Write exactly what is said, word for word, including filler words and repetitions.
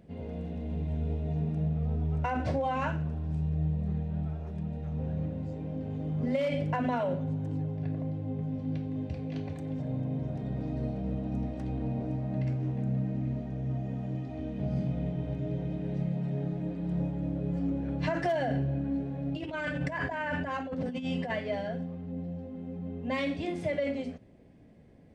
Aqua Lake Amau. Haka Iman Kata Tamutuli Kaya nineteen seventy